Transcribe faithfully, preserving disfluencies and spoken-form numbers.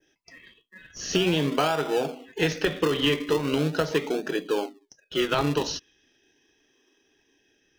Sin embargo, este proyecto nunca se concretó, quedando